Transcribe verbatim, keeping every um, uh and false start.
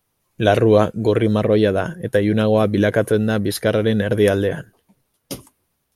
Larrua gorri-marroia da eta ilunagoa bilakatzen da bizkarraren erdialdean.